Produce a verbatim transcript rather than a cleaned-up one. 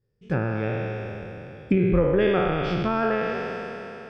Il problema principale